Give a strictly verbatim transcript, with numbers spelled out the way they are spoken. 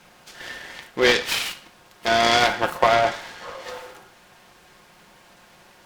which uh, require